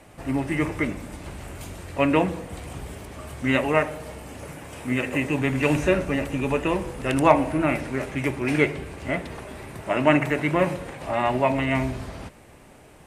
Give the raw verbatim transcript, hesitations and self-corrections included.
lima puluh tujuh keping. Kondom, minyak urat, minyak itu Baby Johnson sebanyak tiga botol dan wang tunai sebanyak tujuh puluh ringgit. Eh? Makluman kita terima uh, wang yang